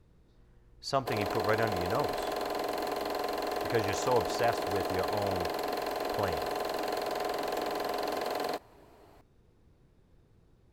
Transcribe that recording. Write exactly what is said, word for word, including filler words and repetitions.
Something you put right under your nose because you're so obsessed with your own plane.